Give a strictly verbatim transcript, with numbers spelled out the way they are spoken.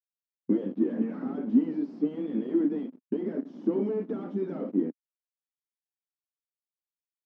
We had, you know, how Jesus sinned and everything. They got so many doctrines out here.